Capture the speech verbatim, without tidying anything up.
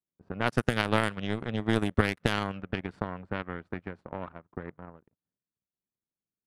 And that's the thing I learned when you when you really break down the biggest songs ever, is they just all have great melody.